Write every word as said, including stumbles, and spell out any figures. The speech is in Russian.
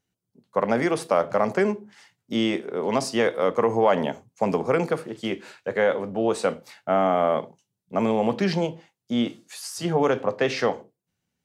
коронавірус та карантин. І у нас є коригування фондових ринків, які, яке відбулося на минулому тижні. І всі говорять про те, що